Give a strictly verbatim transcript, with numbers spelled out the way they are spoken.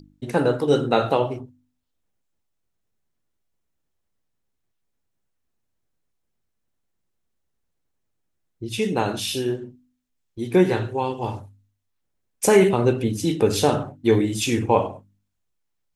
你看能不能难倒你？一句南诗，一个洋娃娃，在一旁的笔记本上有一句话：